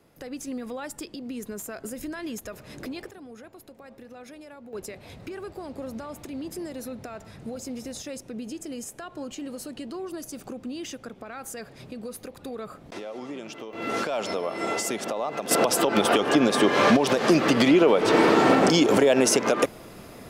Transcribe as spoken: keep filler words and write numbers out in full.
представителями власти и бизнеса. За финалистов. К некоторым уже поступает предложение о работе. Первый конкурс дал стремительный результат. восемьдесят шесть победителей из ста получили высокие должности в крупнейших корпорациях и госструктурах. Я уверен, что каждого с их талантом, способностью, активностью можно интегрировать и в реальный сектор.